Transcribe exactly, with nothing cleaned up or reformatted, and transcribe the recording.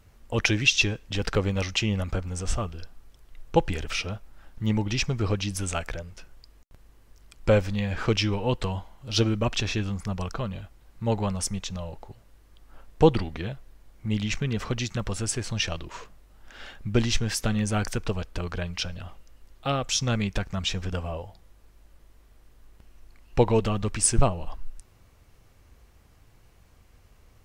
Oczywiście dziadkowie narzucili nam pewne zasady. Po pierwsze, nie mogliśmy wychodzić za zakręt. Pewnie chodziło o to, żeby babcia siedząc na balkonie mogła nas mieć na oku. Po drugie, mieliśmy nie wchodzić na posesję sąsiadów. Byliśmy w stanie zaakceptować te ograniczenia, a przynajmniej tak nam się wydawało. Pogoda dopisywała.